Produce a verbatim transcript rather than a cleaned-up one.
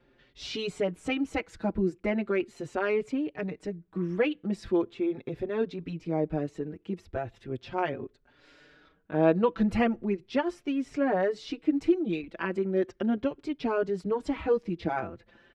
She said same-sex couples denigrate society, and it's a great misfortune if an L G B T I person gives birth to a child. Uh, not content with just these slurs, she continued, adding that an adopted child is not a healthy child,